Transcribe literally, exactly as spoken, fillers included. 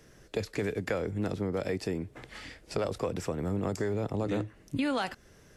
let's give it a go, and that was when we were about eighteen. So that was quite a defining moment. I agree with that. I like yeah. that. You were like,